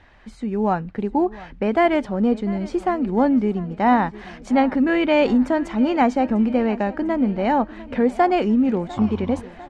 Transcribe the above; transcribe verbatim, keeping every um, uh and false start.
뉴스 요원 그리고 메달을 전해주는 시상 요원들입니다. 지난 금요일에 인천 장인 아시아 경기대회가 끝났는데요. 결산의 의미로 준비를 했습니다.